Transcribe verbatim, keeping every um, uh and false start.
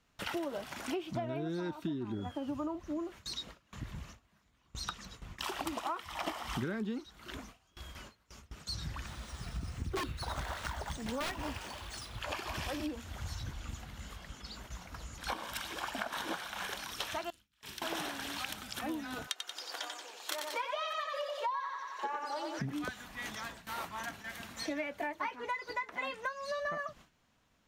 Pula. Vixe, tá vendo? É, filho. A cajuba não pula. Ó. Grande, hein? Gordo. Olha. Pega. Olha. Peguei, Patrícia. Deixa eu ver atrás. Ai, cuidado, cuidado. Peraí. Não, não, não, não.